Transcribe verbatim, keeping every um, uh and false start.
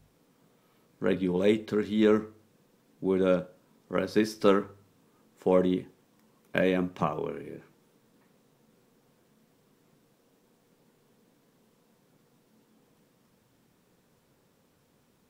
regulator here with a resistor for the A M power here.